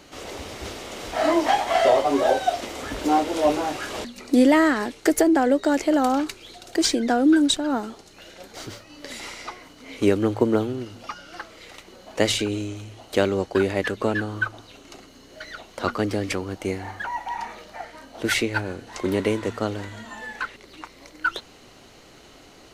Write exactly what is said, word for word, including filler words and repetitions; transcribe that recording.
Gì là cứ chân đầu lúc co thế lo cứ xỉn đầu ấm lưng sao yếm lông cung lông ta chỉ cho lùa quỳ hai đứa con nó thọ con dân trồng hạt tiền lúc xí hở của nhà đến tới con là